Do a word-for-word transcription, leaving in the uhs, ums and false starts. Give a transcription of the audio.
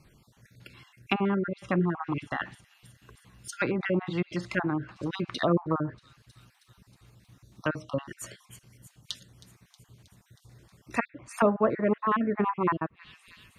and we're just going to have my status. So what you're doing is you just kind of looped over those bits. Okay, so what you're going to have, you're going to have